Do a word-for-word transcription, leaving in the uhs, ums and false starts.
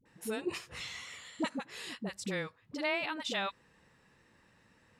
That's true. Today on the show...